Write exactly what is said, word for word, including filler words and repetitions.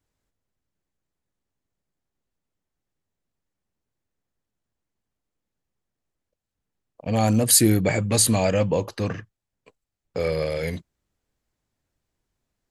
انا عن نفسي بحب اسمع راب اكتر. آه،